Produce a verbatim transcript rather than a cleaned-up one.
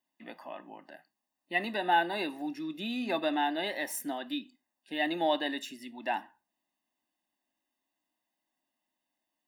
به کار برده، یعنی به معنای وجودی یا به معنای اسنادی که یعنی معادل چیزی بودن.